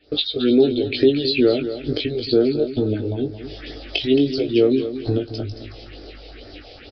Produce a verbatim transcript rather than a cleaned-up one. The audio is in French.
Sous le nom de Grimsua, Grimsøl en allemand, Grimsølium en latin.